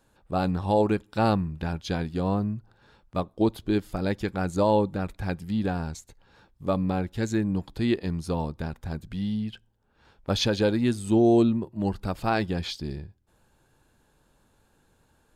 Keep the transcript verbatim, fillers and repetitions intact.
و انهار غم در جریان و قطب فلک قضا در تدویر است و مرکز نقطه امضا در تدبیر و شجره ظلم مرتفع گشته